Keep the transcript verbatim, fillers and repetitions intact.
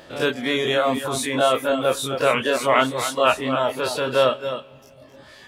تدبير أنفسنا، فالنفس تعجز عن إصلاح ما فسدا.